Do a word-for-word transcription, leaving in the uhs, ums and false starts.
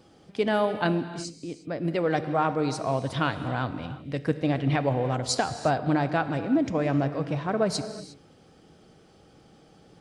You know, um, I mean, there were like robberies all the time around me. The good thing I didn't have a whole lot of stuff. But when I got my inventory, I'm like, okay, how do I...